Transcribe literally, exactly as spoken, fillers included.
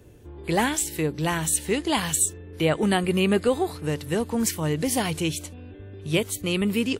Glas für Glas für Glas. Der unangenehme Geruch wird wirkungsvoll beseitigt. Jetzt nehmen wir die